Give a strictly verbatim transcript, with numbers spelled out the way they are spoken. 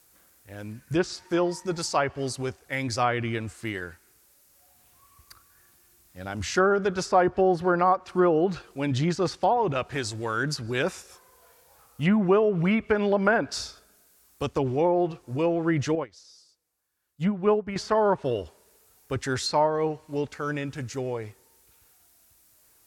And this fills the disciples with anxiety and fear. And I'm sure the disciples were not thrilled when Jesus followed up his words with, "You will weep and lament, but the world will rejoice. You will be sorrowful, but your sorrow will turn into joy."